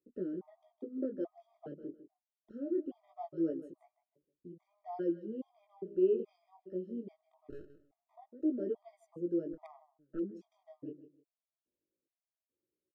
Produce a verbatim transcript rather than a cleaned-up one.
ತುಂಬಾ ಗಾಢವಾದ್ದು, ಭಾವತೀವ್ರವಾದ್ದು ಅನ್ಸುತ್ತೆ. ಏನು ಬೇಡ ಕಹಿ ಮತ್ತೆ ಮರುಕಳಿಸಬಹುದು ಅಂತ ಅಂಜಿಕೆ.